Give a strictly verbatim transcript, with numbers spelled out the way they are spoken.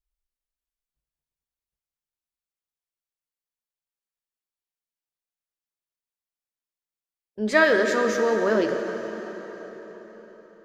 你知道有的时候说我有一个